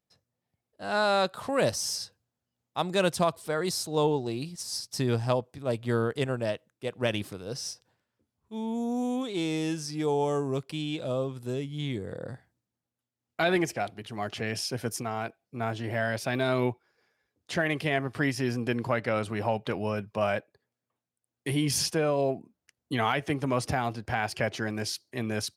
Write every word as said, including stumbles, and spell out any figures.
Uh, Chris, I'm going to talk very slowly to help like your internet get ready for this. Who is your rookie of the year? I think it's got to be Jamar Chase if it's not Najee Harris. I know training camp and preseason didn't quite go as we hoped it would, but he's still, you know, I think the most talented pass catcher in this in this